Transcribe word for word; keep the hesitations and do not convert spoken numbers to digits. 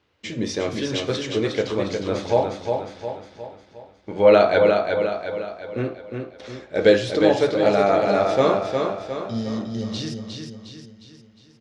Mais c'est un film, je sais pas si tu connais quatre-vingt-dix-neuf francs. Voilà, et voilà, et voilà, et voilà, et voilà. Mmh, mmh. Et ben justement, en fait, à la, à la fin, fin, fin, ils disent, disent, disent.